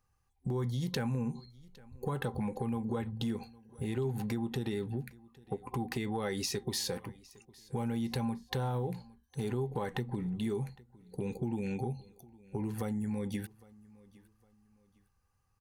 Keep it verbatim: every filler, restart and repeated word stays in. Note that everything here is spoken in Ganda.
Bw'ogiyitamu kwata ku mukono gwa ddyo era ovuge butereevu okutuuka e bwayise ku ssatu. Wano yita mu ttaawo era okwate ku ddyo ku nkulungo oluvannyuma ogive.